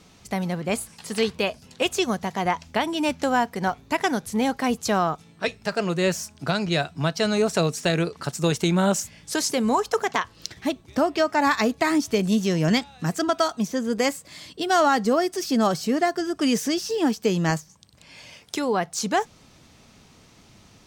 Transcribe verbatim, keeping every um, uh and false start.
下見信です。続いて越後高田雁木ネットワークの高野恒夫会長。はい、高野です。雁木や町屋の良さを伝える活動をしています。そしてもう一方、はい、東京から I ターンしてにじゅうよねん、松本美鈴です。今は上越市の集落づくり推進をしています。今日は千葉